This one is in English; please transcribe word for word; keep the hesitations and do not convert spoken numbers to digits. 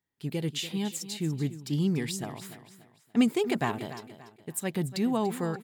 You get a chance to redeem yourself. I mean, think about it. It's like a do-over